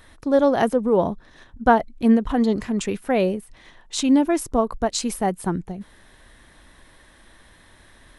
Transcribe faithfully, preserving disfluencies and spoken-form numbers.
little as a rule, but in the pungent country phrase, she never spoke but she said something.